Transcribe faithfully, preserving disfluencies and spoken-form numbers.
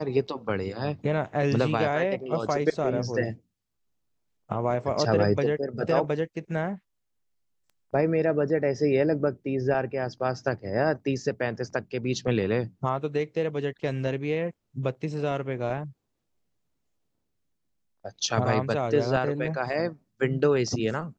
यार ये तो बढ़िया है। ये ना मतलब एलजी का वाईफाई है और टेक्नोलॉजी फाइव पे स्टार है बेस्ड फुल। है। हाँ वाईफाई। और अच्छा तेरे भाई तो बजट फिर तेरा बताओ। बजट कितना है? भाई मेरा बजट ऐसे ही है, लगभग तीस हजार के आसपास तक है यार, तीस से पैंतीस तक के बीच में ले ले। हाँ तो देख तेरे बजट के अंदर भी है, बत्तीस हजार रुपये का है। अच्छा भाई, आराम से आ बत्तीस जाएगा हजार तेरे रुपए लिए। का है। विंडो एसी है ना?